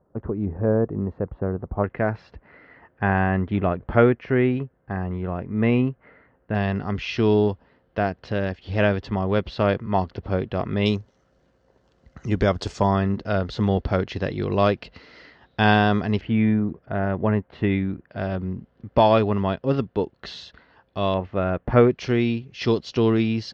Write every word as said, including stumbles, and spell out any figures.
liked what you heard in this episode of the podcast, and you like poetry, and you like me, then I'm sure that uh, if you head over to my website, mark the poet dot me, you'll be able to find um, some more poetry that you'll like. Um, and if you uh, wanted to um, buy one of my other books of uh, poetry, short stories,